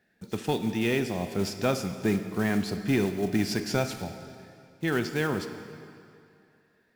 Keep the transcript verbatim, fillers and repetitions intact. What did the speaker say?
The Fulton D A's office doesn't think Graham's appeal will be successful. Here is their response.